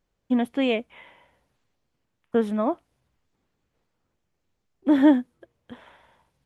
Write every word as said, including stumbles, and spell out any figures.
Y no estudié. Pues no.